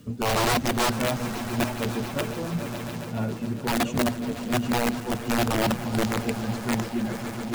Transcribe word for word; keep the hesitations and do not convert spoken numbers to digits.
The reality data for this platform, uh, the coalition of N G Os for